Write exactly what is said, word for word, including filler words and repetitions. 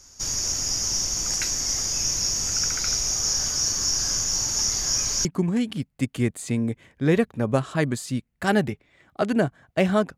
ꯀꯨꯝꯍꯩꯒꯤ ꯇꯤꯀꯦꯠꯁꯤꯡ ꯂꯩꯔꯛꯅꯕ ꯍꯥꯏꯕꯁꯤ ꯀꯥꯟꯅꯗꯦ, ꯑꯗꯨꯅ ꯑꯩꯍꯥꯛ